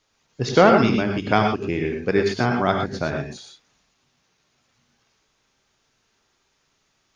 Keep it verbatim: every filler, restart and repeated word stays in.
Astronomy might be complicated, but it's not rocket science.